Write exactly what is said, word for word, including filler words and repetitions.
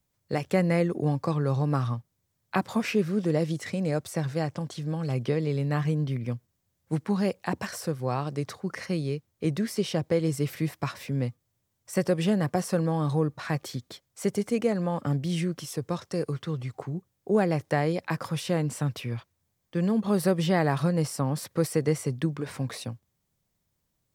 la cannelle ou encore le romarin. Approchez-vous de la vitrine et observez attentivement la gueule et les narines du lion. Vous pourrez apercevoir des trous crayés et d'où s'échappaient les effluves parfumés. Cet objet n'a pas seulement un rôle pratique, c'était également un bijou qui se portait autour du cou ou à la taille accroché à une ceinture. De nombreux objets à la Renaissance possédaient cette double fonction.